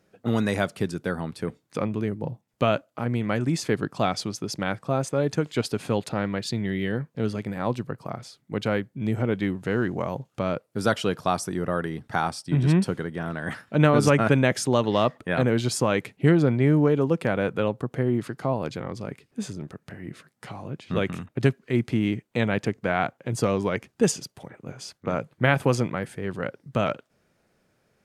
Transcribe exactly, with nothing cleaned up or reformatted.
And when they have kids at their home too. It's unbelievable. But I mean, my least favorite class was this math class that I took just to fill time my senior year. It was like an algebra class, which I knew how to do very well. But it was actually a class that you had already passed. You mm-hmm. just took it again, or no, it was like the next level up. Yeah. And it was just like, here's a new way to look at it that'll prepare you for college. And I was like, this doesn't prepare you for college. Mm-hmm. Like I took A P and I took that, and so I was like, this is pointless. But math wasn't my favorite, but